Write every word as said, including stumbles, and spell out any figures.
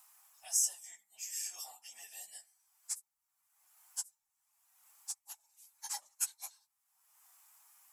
À sa vue, du feu remplit mes veines.